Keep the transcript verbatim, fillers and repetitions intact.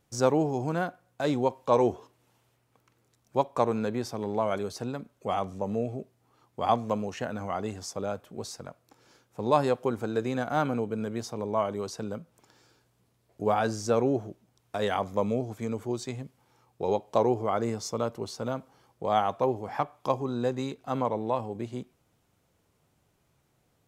عزروه هنا أي وقروه، وقروا النبي صلى الله عليه وسلم وعظموه وعظموا شأنه عليه الصلاة والسلام. فالله يقول: فالذين آمنوا بالنبي صلى الله عليه وسلم وعزروه أي عظموه في نفوسهم ووقروه عليه الصلاة والسلام وأعطوه حقه الذي أمر الله به